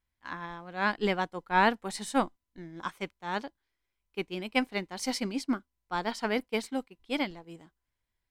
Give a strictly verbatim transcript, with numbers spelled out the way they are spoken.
ahora le va a tocar, pues eso, mm, aceptar que tiene que enfrentarse a sí misma para saber qué es lo que quiere en la vida.